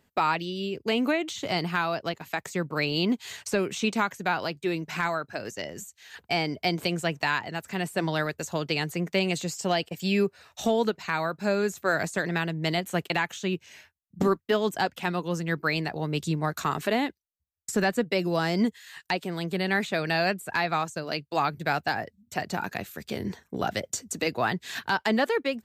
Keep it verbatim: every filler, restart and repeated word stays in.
body language and how it like affects your brain. So she talks about like doing power poses and and things like that. And that's kind of similar with this whole dancing thing. It's just to like, if you hold a power pose for a certain amount of minutes, like it actually b- builds up chemicals in your brain that will make you more confident. So that's a big one. I can link it in our show notes. I've also like blogged about that TED Talk. I freaking love it. It's a big one. Uh, another big